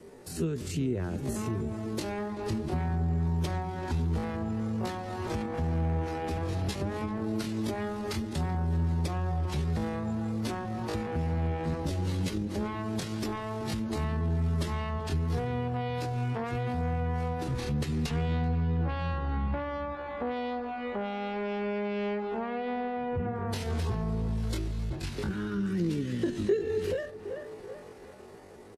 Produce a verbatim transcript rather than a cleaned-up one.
Associarsi.